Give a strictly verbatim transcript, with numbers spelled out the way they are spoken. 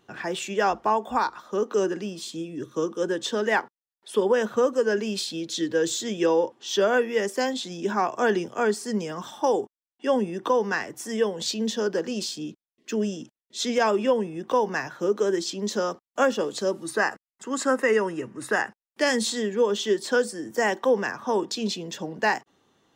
还需要包括合格的利息与合格的车辆。所谓合格的利息，指的是由十二月三十一号二零二四年后用于购买自用新车的利息。注意，是要用于购买合格的新车，二手车不算，租车费用也不算。但是若是车子在购买后进行重贷，